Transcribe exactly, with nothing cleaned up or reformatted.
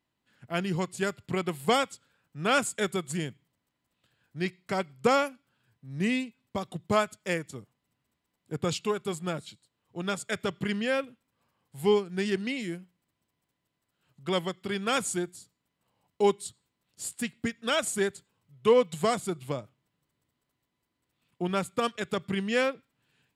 Они хотят продавать нас этот день. Никогда не покупать это. Это что это значит? У нас это пример в Неемии, глава тринадцать, от стих пятнадцать до двадцать два. У нас там это пример,